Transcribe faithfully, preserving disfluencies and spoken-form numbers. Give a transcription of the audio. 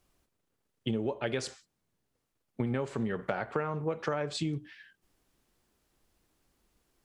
you know, what, I guess we know from your background what drives you.